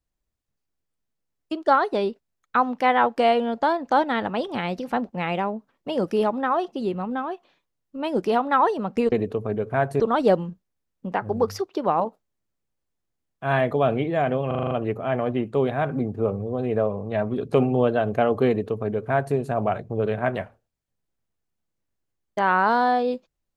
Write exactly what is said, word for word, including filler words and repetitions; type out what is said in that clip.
Kiếm cớ gì? Ông karaoke tới tới nay là mấy ngày chứ không phải một ngày đâu. Mấy người kia không nói cái gì mà không nói. Mấy người kia không nói gì mà kêu Thế thì tôi phải được hát chứ. tôi nói giùm. Người ta cũng Ừ. bức xúc chứ bộ. Ai có bà nghĩ ra đúng không, làm gì có ai nói gì, tôi hát bình thường không có gì đâu, nhà ví dụ tôi mua dàn karaoke thì tôi phải được hát chứ, sao bà lại không cho tôi hát nhỉ? Trời ơi,